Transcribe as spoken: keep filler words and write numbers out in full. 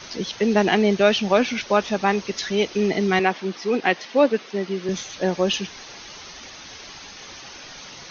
Ich bin dann an den Deutschen Rollstuhlsportverband getreten in meiner Funktion als Vorsitzende dieses äh, Rollstuhl